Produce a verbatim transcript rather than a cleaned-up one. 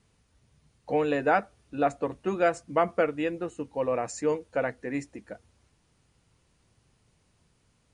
Con la edad, las tortugas van perdiendo su coloración característica.